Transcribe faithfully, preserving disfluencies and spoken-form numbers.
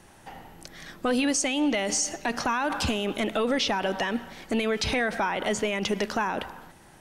While he was saying this, a cloud came and overshadowed them, and they were terrified as they entered the cloud.